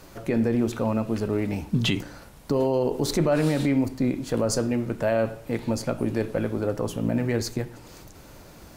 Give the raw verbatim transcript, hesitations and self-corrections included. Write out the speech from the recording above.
के अंदर ही उसका होना कोई ज़रूरी नहीं जी। तो उसके बारे में अभी मुफ्ती शहबाज साहब ने भी बताया, एक मसला कुछ देर पहले गुजरा था, उसमें मैंने भी अर्ज़ किया